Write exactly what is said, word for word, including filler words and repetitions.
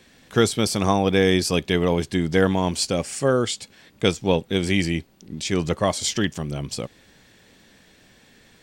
Christmas and holidays, like they would always do their mom's stuff first because, well, it was easy. She lived across the street from them, so.